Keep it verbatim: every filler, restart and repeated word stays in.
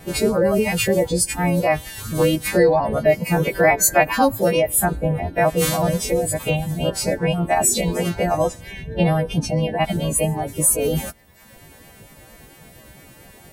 If you were really unsure, they're just trying to wade through all of it and come to grips. But hopefully it's something that they'll be willing to, as a family, to reinvest and rebuild, you know, and continue that amazing legacy.